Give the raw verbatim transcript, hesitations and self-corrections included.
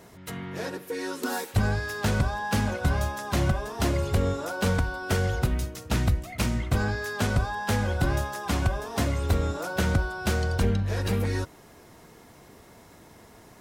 And it feels like